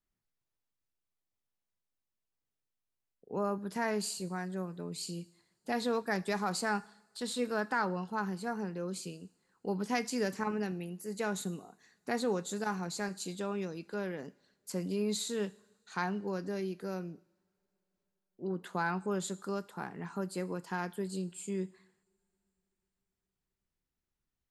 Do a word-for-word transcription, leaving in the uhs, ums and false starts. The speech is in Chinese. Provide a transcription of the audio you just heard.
我不太喜欢这种东西，但是我感觉好像这是一个大文化，好像很流行。我不太记得他们的名字叫什么，但是我知道好像其中有一个人曾经是韩国的一个舞团或者是歌团，然后结果他最近去